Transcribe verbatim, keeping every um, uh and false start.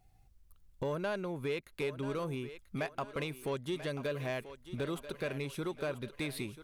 ਉਹਨਾਂ ਨੂੰ ਵੇਖ ਕੇ ਦੂਰੋਂ ਹੀ ਮੈਂ ਆਪਣੀ ਫੌਜੀ ਜੰਗਲ ਹੈਟ ਦਰੁਸਤ ਕਰਨੀ ਸ਼ੁਰੂ ਕਰ ਦਿੱਤੀ ਸੀ.